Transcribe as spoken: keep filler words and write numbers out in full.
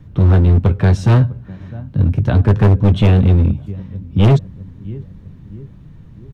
Tuhan yang perkasa, dan kita angkatkan pujian ini. Yes.